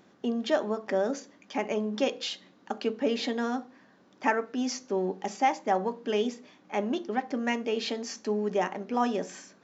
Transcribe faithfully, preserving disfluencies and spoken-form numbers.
Injured workers can engage occupational therapists to assess their workplace and make recommendations to their employers.